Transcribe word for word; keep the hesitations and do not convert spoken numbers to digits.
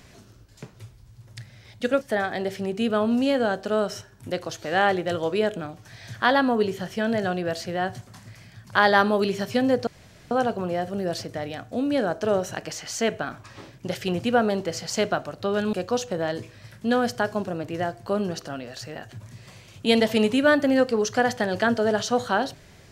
Yo creo que, en definitiva, un miedo atroz de Cospedal y del Gobierno a la movilización en la universidad, a la movilización de to- toda la comunidad universitaria. Un miedo atroz a que se sepa, definitivamente se sepa por todo el mundo, que Cospedal no está comprometida con nuestra universidad. Y, en definitiva, han tenido que buscar hasta en el canto de las hojas